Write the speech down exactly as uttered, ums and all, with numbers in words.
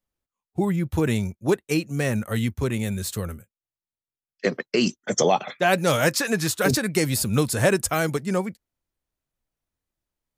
who are you putting? What eight men are you putting in this tournament? Eight. That's a lot. That no, I shouldn't have just. I should have gave you some notes ahead of time, but you know we.